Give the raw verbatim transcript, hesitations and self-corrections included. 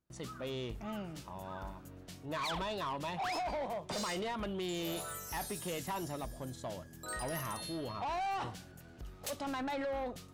สิบปีอ๋อเหงาไหมเหงาไหมสมัยเนี้ยมันมีแอปพลิเคชันสำหรับคนโสดเอาไว้หาคู่ครับโอ้ทำไมไม่รู้